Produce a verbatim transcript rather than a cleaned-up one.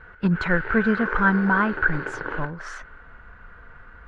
interpreted upon my principles.